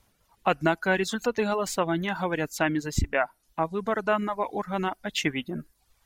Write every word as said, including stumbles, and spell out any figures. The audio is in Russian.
Однако результаты голосования говорят сами за себя, а выбор данного органа очевиден.